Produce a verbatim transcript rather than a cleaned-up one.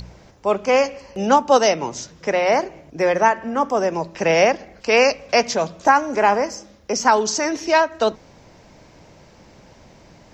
Porque no podemos creer, de verdad, no podemos creer que hechos tan graves, esa ausencia total